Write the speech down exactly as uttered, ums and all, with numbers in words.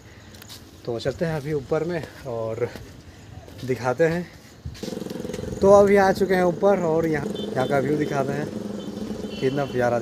तो चलते हैं अभी ऊपर में और दिखाते हैं। तो अभी आ चुके हैं ऊपर और यहाँ यहाँ का व्यू दिखाते हैं, कितना प्यारा